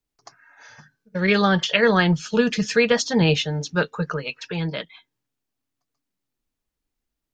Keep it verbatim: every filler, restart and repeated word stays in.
The relaunched airline flew to three destinations but quickly expanded.